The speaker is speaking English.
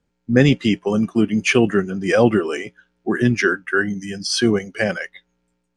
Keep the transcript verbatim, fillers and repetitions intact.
Many people, including children and the elderly, were injured during the ensuing panic.